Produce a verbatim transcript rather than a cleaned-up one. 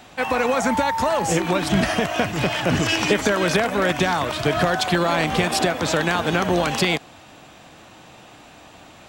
But it wasn't that close. It wasn't. If there was ever a doubt that Karch Kiraly and Kent Steffes are now the number one team.